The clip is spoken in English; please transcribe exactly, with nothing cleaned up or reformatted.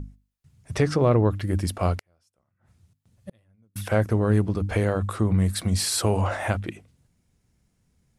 It takes a lot of work to get these podcasts done. And the fact that we're able to pay our crew makes me so happy.